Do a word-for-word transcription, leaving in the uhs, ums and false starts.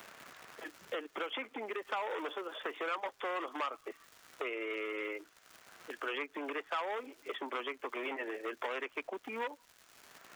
El proyecto ingresado, nosotros sesionamos todos los martes. Eh, el proyecto ingresa hoy, es un proyecto que viene desde el Poder Ejecutivo